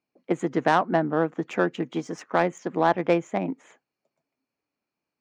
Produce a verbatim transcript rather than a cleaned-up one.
is a devout member of The Church of Jesus Christ of Latter-day Saints.